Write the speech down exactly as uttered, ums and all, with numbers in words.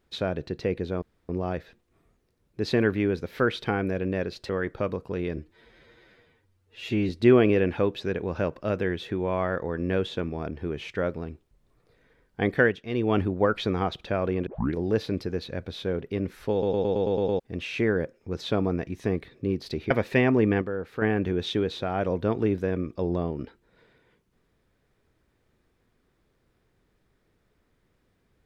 decided to take his own life. This interview is the first time that Annette is telling her story publicly, and she's doing it in hopes that it will help others who are or know someone who is struggling. I encourage anyone who works in the hospitality industry to listen to this episode in full and share it with someone that you think needs to hear. If you have a family member or friend who is suicidal, don't leave them alone.